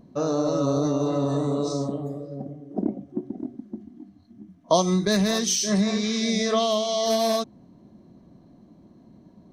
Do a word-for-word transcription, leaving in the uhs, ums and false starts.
آن بهشتی را